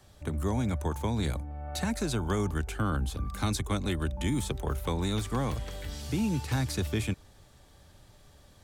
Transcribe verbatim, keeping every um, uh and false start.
of growing a portfolio. Taxes erode returns and consequently reduce a portfolio's growth. Being tax efficient